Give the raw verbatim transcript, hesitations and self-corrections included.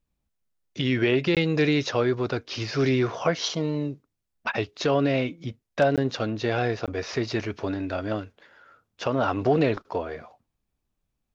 이 외계인들이 저희보다 기술이 훨씬 발전해 있다는 전제하에서 메시지를 보낸다면 저는 안 보낼 거예요.